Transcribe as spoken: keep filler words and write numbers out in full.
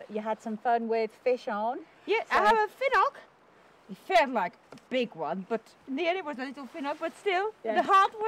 You had some fun with fish on. Yeah, so. I have a finnock. It felt like a big one, but in the end it was a little finnock, but still, yeah. The heart was